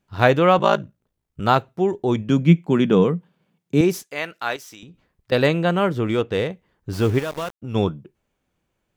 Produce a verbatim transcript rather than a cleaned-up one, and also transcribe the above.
হায়দৰাবাদ-নাগপুৰ ঔদ্যোগিক corridor H N I C তেলেংগানাৰ জৰিয়তে জহিৰাবাদ নোড